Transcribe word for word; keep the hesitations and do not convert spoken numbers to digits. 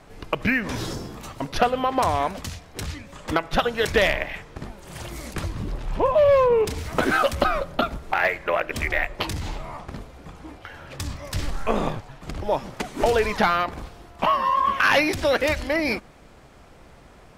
abused. I'm telling my mom, and I'm telling your dad. Woo! I ain't know I could do that. Uh, come on, old lady time. I used to hit me.